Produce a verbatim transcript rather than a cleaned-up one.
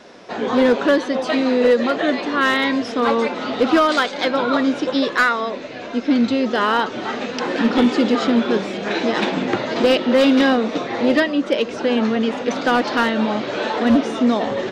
you know, closer to Maghrib time, so if you're like ever wanting to eat out, you can do that and come to Jushin, because yeah, they, they know. You don't need to explain when it's iftar time or when it's not.